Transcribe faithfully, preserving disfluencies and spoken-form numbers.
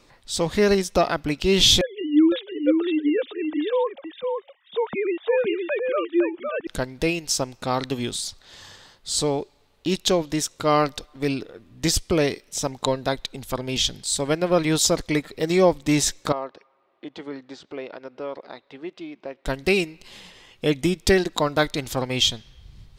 So here is the application. It contains some card views. So each of these cards will display some contact information. So whenever user click any of these cards, it will display another activity that contain a detailed contact information.